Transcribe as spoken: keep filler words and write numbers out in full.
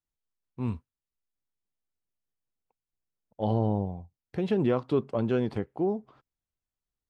음. 어. 펜션 예약도 완전히 됐고